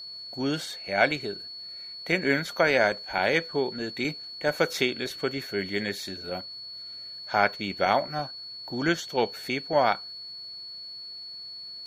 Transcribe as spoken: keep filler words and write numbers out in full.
Guds herlighed, den ønsker jeg at pege på med det, der fortælles på de følgende sider. Hartvig Wagner, Gullestrup, februar